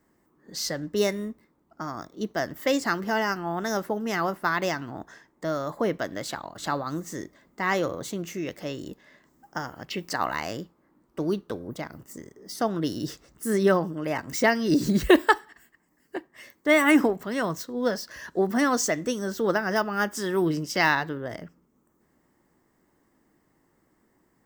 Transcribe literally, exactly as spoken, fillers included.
省编呃一本非常漂亮哦，那个封面还会发亮哦的绘本的小小王子，大家有兴趣也可以呃去找来读一读，这样子送礼自用两相宜。对啊，因为我朋友出了，我朋友审定的书，我当然要帮他置入一下，对不对？